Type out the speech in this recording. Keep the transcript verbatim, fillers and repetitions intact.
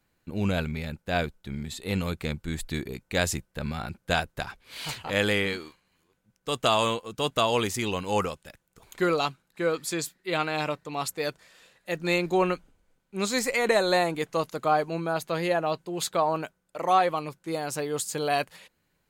unelmien täyttymys. En oikein pysty käsittämään tätä. Eli tota, tota oli silloin odotettu. Kyllä, kyllä siis ihan ehdottomasti. Että et niin kun, no siis edelleenkin totta kai mun mielestä on hienoa, että Tuska on raivannut tiensä just silleen, että